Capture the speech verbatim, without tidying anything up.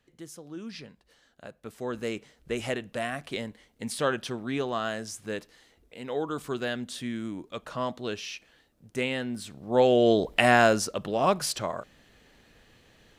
Disillusioned uh, before they, they headed back and, and started to realize that in order for them to accomplish Dan's role as a blog star,